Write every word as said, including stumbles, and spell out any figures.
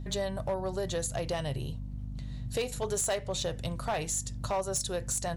origin or religious identity. Faithful discipleship in Christ calls us to extend